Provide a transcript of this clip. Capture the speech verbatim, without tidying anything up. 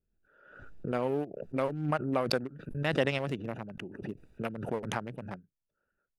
แล้ว แล้วมัน เราจะ แน่ใจได้ไงว่าสิ่งที่เราทำมันถูกหรือผิด แล้วมันควรทำไม่ควรทำ?